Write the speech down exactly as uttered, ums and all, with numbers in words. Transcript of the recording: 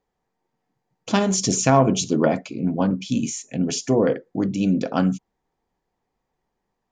Plans to salvage the wreck in one piece and restore it were deemed unfeasible.